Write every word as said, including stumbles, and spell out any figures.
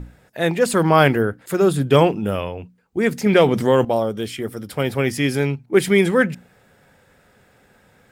And just a reminder, for those who don't know, we have teamed up with Rotoballer this year for the twenty twenty season, which means we're